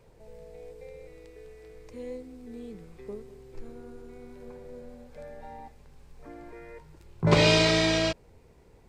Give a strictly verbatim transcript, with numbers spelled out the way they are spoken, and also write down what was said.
天に昇った